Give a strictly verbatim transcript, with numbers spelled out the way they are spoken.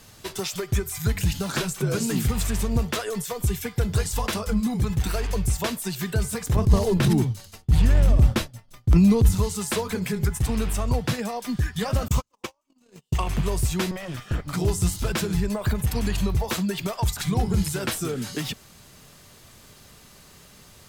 Mutter schmeckt jetzt wirklich nach Reste. Bin nicht fünfzig, sondern dreiundzwanzig. Fick dein Drecksvater im Nu. Bin dreiundzwanzig, wie dein Sexpartner und du. Yeah! Nutzloses Sorgenkind, willst du ne Zahn-O P haben? Ja, dann frag Applaus, Junge. Großes Battle, hiernach kannst du dich ne Woche nicht mehr aufs Klo hinsetzen. Ich